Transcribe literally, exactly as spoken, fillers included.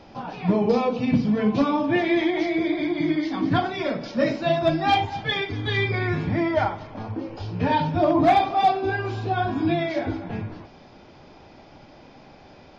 The world keeps revolving. I'm coming here. They say the next big thing is here, that the revolution's near.